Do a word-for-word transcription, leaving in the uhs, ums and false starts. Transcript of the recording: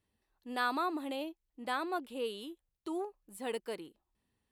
नामा म्हणॆ नाम घेई तू झडकरी.